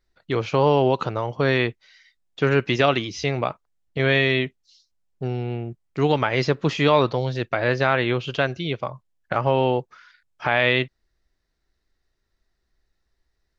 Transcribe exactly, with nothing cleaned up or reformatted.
有时候我可能会就是比较理性吧，因为嗯，如果买一些不需要的东西摆在家里又是占地方，然后还